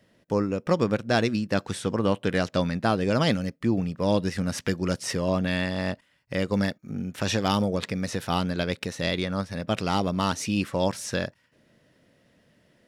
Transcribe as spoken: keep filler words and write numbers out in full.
proprio per dare vita a questo prodotto in realtà aumentato, che oramai non è più un'ipotesi, una speculazione, eh, come mh, facevamo qualche mese fa nella vecchia serie, no? Se ne parlava, ma sì, forse.